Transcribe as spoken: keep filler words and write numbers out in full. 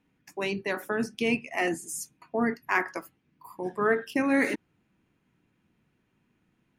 played their first gig as a support act of Cobra Killer.